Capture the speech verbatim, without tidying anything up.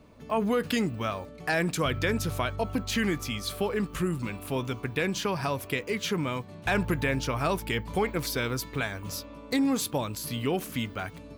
are working well, and to identify opportunities for improvement for the Prudential Healthcare H M O and Prudential Healthcare Point of Service plans. In response to your feedback,